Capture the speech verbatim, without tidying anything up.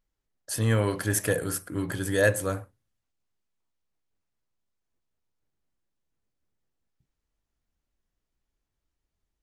Sim, o Chris, Ke- os- o Chris Guedes lá.